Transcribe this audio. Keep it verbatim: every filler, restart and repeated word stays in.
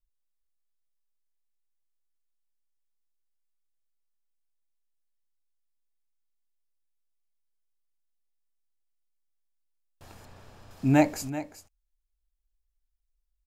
Next, next.